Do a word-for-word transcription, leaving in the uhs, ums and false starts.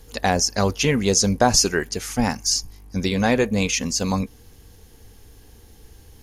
as Algeria's ambassador to France in the United Nations among